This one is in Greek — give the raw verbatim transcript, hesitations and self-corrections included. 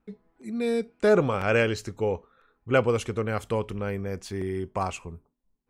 είναι τέρμα ρεαλιστικό, βλέποντας και τον εαυτό του να είναι έτσι πάσχων.